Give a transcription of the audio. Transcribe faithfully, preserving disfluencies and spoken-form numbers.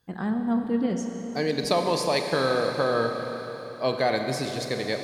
and I don't know what it is. I mean, it's almost like her her oh god, and this is just gonna get